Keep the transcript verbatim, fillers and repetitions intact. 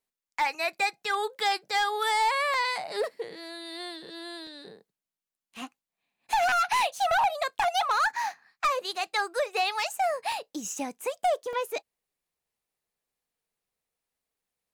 あなたってお方は。あ、あ、ひまわりの種もありがとうございます。一生ついていきます。